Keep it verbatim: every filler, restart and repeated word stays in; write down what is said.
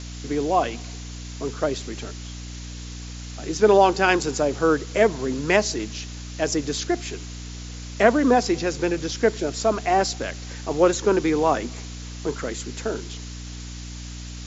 to be like when Christ returns. It's been a long time since I've heard every message as a description. Every message has been a description of some aspect of what it's going to be like when Christ returns.